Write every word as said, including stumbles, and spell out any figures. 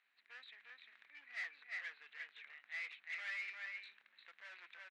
Mister Who has presidential ashtrays? Mister President.